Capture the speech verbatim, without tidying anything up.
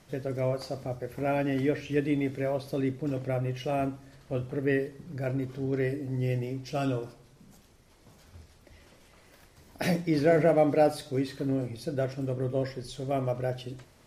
Svetoga oca Pape Franje, još jedini preostali punopravni član od prve garniture njenih članova. Izražavam bratsku, iskrenu i srdačnu dobrodošlicu vama, braći